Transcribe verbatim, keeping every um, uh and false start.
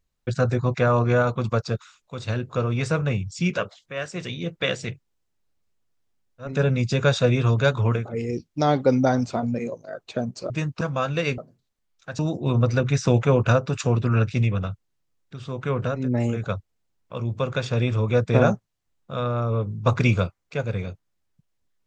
मेरे साथ देखो क्या हो गया, कुछ बच्चे, कुछ हेल्प करो, ये सब नहीं, सीधा पैसे चाहिए पैसे। हाँ, तेरे नीचे का शरीर हो गया घोड़े का। भाई इतना गंदा इंसान नहीं हूँ मैं, अच्छा इंसान। दिन तो मान ले एक, अच्छा तू मतलब कि सो के उठा तो छोड़, तू लड़की नहीं बना, तू सो के उठा तेरे नहीं। घोड़े का, और ऊपर का शरीर हो गया तेरा हाँ। अ, बकरी का, क्या करेगा?